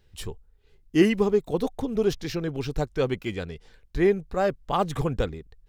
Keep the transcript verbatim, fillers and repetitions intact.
এই ভাবে কতক্ষণ ধরে স্টেশনে বসে থাকতে হবে কে জানে। ট্রেন প্রায় পাঁচ ঘন্টা লেট।